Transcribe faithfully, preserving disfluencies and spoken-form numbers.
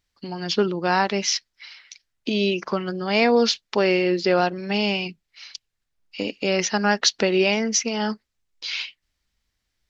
como en esos lugares. Y con los nuevos, pues llevarme eh, esa nueva experiencia